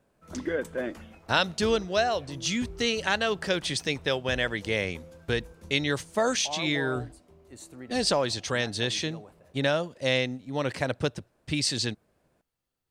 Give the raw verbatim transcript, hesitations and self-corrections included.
I'm good, thanks. I'm doing well. Did you think, I know coaches think they'll win every game, but in your first year, it's always a transition, you know, and you want to kind of put the pieces in